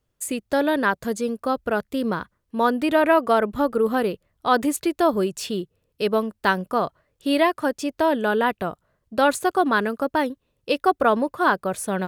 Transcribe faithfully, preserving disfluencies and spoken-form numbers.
ଶୀତଲନାଥଜୀଙ୍କ ପ୍ରତିମା ମନ୍ଦିରର ଗର୍ଭଗୃହରେ ଅଧିଷ୍ଠିତ ହୋଇଛି ଏବଂ ତାଙ୍କ ହୀରାଖଚିତ ଲଲାଟ ଦର୍ଶକମାନଙ୍କ ପାଇଁ ଏକ ପ୍ରମୁଖ ଆକର୍ଷଣ ।